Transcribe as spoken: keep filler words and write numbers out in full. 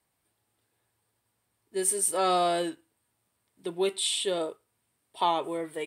This is, uh, the witch, uh, pot, wherever they